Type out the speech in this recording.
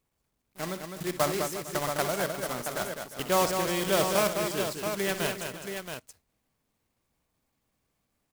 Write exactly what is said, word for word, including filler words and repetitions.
Ja, men, ja, men tribalism kan man kalla det på svenska. Idag ska vi lösa precis problemet.